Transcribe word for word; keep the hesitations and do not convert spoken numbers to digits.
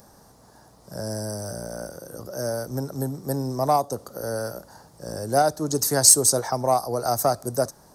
من من مناطق لا توجد فيها السوسة الحمراء والآفات بالذات